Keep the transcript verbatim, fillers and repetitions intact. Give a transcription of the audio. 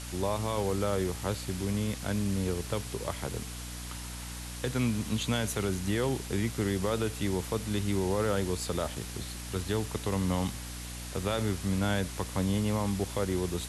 Аллаха ва ла юхасибуни анни гтабту ахадан. Это начинается раздел «Викру ибадати ва фадлихи ва вара'i ва салахи», то есть раздел, в котором имам Азаби упоминает поклонение имаму Бухари, его достоинство.